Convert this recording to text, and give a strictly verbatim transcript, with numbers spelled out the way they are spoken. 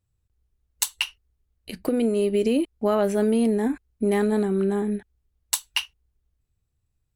ikumi n'ibiri wabaza amaina munana na munana.